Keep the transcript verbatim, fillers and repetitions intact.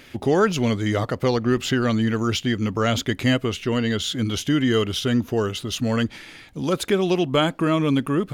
Chords, one of the a cappella groups here on the University of Nebraska campus, joining us in the studio to sing for us this morning. Let's get a little background on the group.